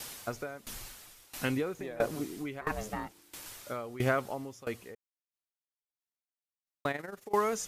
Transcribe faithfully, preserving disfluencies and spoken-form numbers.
has that. And the other thing yeah. that we, we have is that uh, we have almost like a planner for us